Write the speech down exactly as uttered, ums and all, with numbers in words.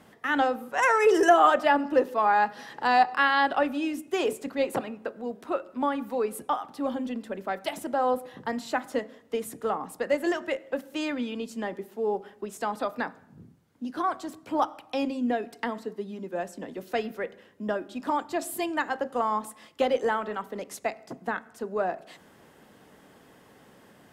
and a very large amplifier, uh, and I've used this to create something that will put my voice up to one hundred twenty-five decibels and shatter this glass. But there's a little bit of theory you need to know before we start off. Now, you can't just pluck any note out of the universe, you know, your favourite note. You can't just sing that at the glass, get it loud enough and expect that to work.